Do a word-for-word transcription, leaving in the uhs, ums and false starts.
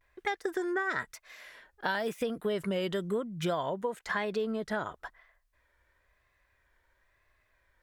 Better than that. I think we've made a good job of tidying it up.